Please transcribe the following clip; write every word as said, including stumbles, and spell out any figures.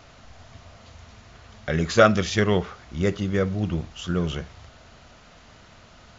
Александр Серов, я тебя буду, слезы.